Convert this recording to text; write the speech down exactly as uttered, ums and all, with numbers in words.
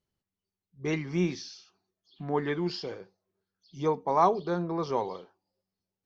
Bellvís, Mollerussa i el Palau d'Anglesola.